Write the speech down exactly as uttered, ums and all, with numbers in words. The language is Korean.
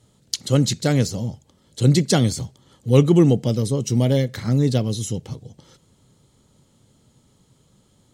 전 직장에서 전 직장에서 월급을 못 받아서 주말에 강의 잡아서 수업하고